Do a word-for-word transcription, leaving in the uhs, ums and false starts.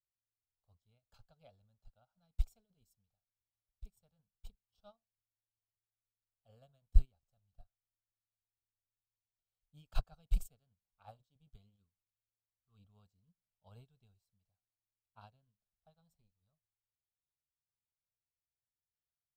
거기에 각각의 엘리멘트가 하나의 픽셀로 되어 있습니다. 픽셀은 픽처 엘리멘트의 약자입니다. 이 각각의 픽셀은 알지비 밸류로 이루어진 어레이로 되어 있습니다. R은 빨간색이고요.